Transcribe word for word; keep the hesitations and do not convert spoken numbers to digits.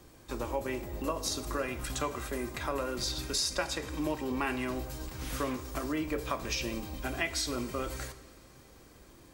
To the hobby, lots of great photography, colours, the static model manual from Ariga Publishing, an excellent book.